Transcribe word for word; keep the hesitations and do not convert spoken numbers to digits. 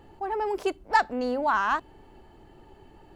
โอ๊ยทำไมมึงคิดแบบนี้วะ